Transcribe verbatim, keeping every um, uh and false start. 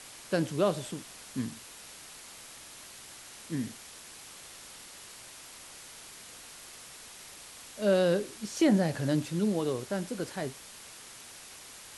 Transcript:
但主要是素。嗯嗯。呃，现在可能全中国都有，但这个菜